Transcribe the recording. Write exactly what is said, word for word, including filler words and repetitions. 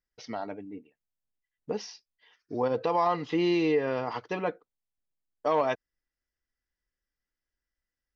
اسمعنا بالليل يعني. بس. وطبعا في آه، هكتب لك. اه